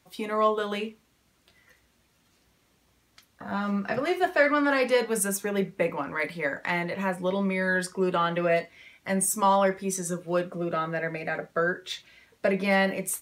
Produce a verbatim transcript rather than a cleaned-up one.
Funeral Lily. Um, I believe the third one that I did was this really big one right here, and it has little mirrors glued onto it and smaller pieces of wood glued on that are made out of birch. But again, it's